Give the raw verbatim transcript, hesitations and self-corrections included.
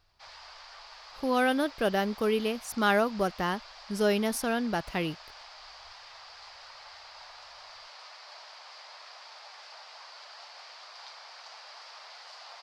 সোঁৱৰণত প্ৰদান কৰিলে স্মাৰক বঁটা জইনাচৰণ বাথাৰীক